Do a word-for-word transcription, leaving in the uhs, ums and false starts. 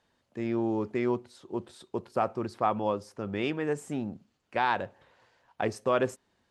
Tem, o, tem outros, outros, outros atores famosos também, mas assim, cara, a história